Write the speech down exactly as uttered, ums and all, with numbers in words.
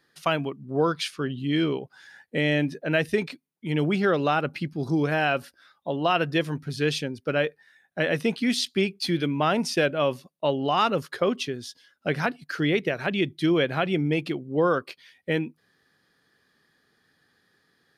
find what works for you. And, and I think, you know, we hear a lot of people who have a lot of different positions, but I, I think you speak to the mindset of a lot of coaches. Like, how do you create that? How do you do it? How do you make it work? And